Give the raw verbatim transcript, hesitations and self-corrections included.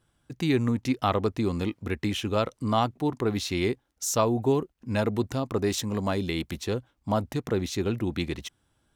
ആയിരത്തി എണ്ണൂറ്റി അറുപത്തിയൊന്നിൽ ബ്രിട്ടീഷുകാർ നാഗ്പൂർ പ്രവിശ്യയെ സൗഗോർ, നെർബുദ്ദ പ്രദേശങ്ങളുമായി ലയിപ്പിച്ച് മധ്യ പ്രവിശ്യകൾ രൂപീകരിച്ചു.